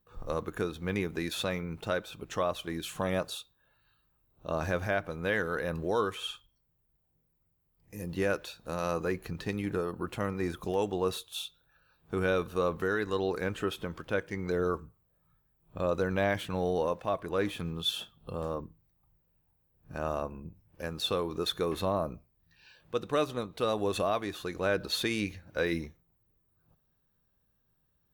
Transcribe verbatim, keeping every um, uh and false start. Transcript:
uh, because many of these same types of atrocities, France, uh, have happened there and worse. And yet uh, they continue to return these globalists who have uh, very little interest in protecting their uh, their national uh, populations. Uh, um, and so this goes on. But the president uh, was obviously glad to see a